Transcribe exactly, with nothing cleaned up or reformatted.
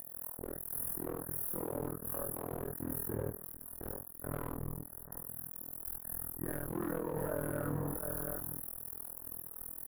Yeah, we're